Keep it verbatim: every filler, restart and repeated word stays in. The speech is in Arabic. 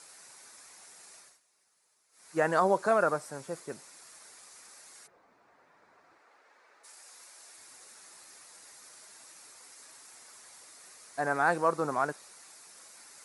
يعني هو كاميرا بس انا شايف كده. انا معاك برضو، انا معاك